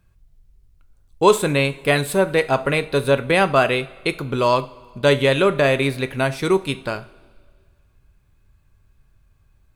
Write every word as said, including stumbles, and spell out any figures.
ਉਸ ਨੇ ਕੈਂਸਰ ਦੇ ਆਪਣੇ ਤਜ਼ਰਬਿਆਂ ਬਾਰੇ ਇੱਕ ਬਲੌਗ, ਦ ਯੈਲੋ ਡਾਇਰੀਜ਼ ਲਿਖਣਾ ਸ਼ੁਰੂ ਕੀਤਾ।